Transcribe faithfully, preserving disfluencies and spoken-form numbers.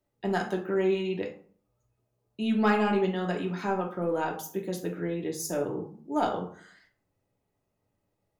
and that the grade, you might not even know that you have a prolapse because the grade is so low.